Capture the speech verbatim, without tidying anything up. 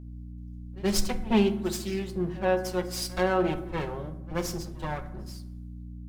This technique was used in Herzog's earlier film, Lessons of Darkness.